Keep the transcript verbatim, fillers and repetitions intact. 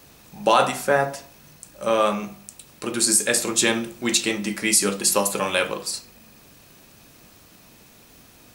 Body fat um, produces estrogen, which can decrease your testosterone levels.